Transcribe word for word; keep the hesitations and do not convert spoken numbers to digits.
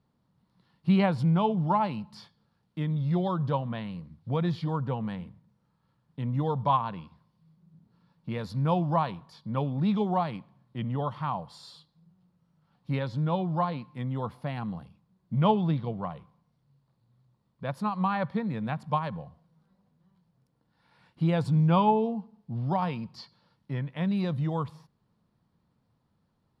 He has no right in your domain. What is your domain? In your body. He has no right, no legal right in your house. He has no right in your family. No legal right. That's not my opinion, that's Bible. He has no right in any of your